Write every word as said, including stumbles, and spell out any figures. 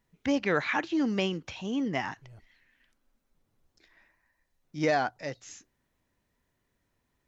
bigger. How do you maintain that? Yeah, yeah it's